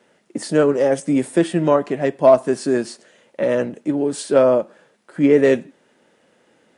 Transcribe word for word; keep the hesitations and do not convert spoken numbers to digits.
It's known as the efficient market hypothesis, and it was uh, created